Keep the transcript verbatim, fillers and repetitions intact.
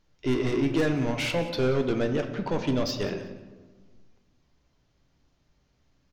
et est également chanteur de manière plus confidentielle.